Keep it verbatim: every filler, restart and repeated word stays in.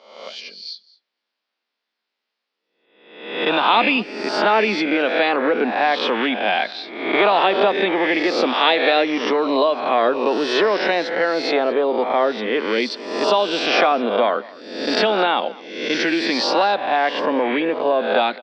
Questions. In the hobby, it's not easy being a fan of ripping packs or repacks. We get all hyped up thinking we're going to get some high-value Jordan Love card, but with zero transparency on available cards and hit rates, it's all just a shot in the dark. Until now, introducing slab packs from arena club dot com.